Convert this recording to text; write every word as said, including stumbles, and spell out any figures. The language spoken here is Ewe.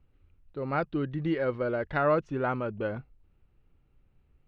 Tomato ɖiɖi eve le karɔti la megbe.